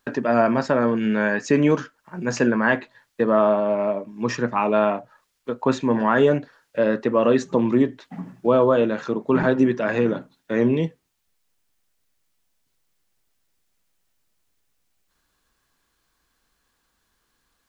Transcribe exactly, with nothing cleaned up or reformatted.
تبقى مثلا سينيور على الناس اللي معاك، تبقى مشرف على قسم معين، آه، تبقى رئيس تمريض و و الى اخره. كل الحاجات دي بتأهلك، فاهمني؟